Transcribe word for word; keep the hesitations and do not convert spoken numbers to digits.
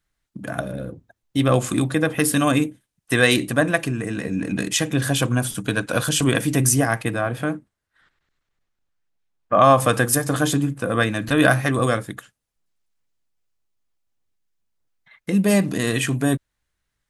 دي بقى وفوقيه وكده، بحيث ان هو ايه، تبقى تبان لك ال... ال... ال... ال- شكل الخشب نفسه كده. الخشب بيبقى فيه تجزيعه كده، عارفها؟ اه، فتجزيعه الخشب دي بتبقى باينه، ده بيبقى حلو قوي على فكره. الباب، آه، شباك.